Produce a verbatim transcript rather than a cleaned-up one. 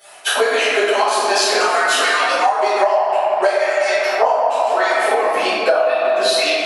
Quickly you could toss a biscuit on a trail and R B dropped. Reagan had dropped three or four feet down into the sea.